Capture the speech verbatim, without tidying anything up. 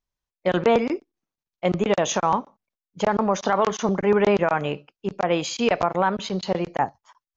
El vell, en dir açò, ja no mostrava el somriure irònic, i pareixia parlar amb sinceritat.